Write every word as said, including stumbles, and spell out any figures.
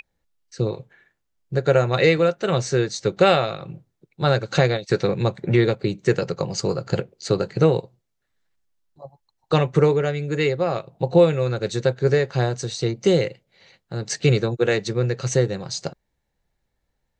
そう。だから、まあ、英語だったら、まあ、数値とか、まあ、なんか海外の人と、まあ、留学行ってたとかもそうだから、そうだけど、まあ他のプログラミングで言えば、まあ、こういうのをなんか受託で開発していて、あの月にどんぐらい自分で稼いでました。